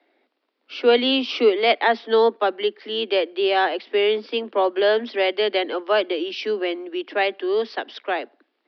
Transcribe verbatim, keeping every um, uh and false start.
surely should let us know publicly that they are experiencing problems rather than avoid the issue when we try to subscribe.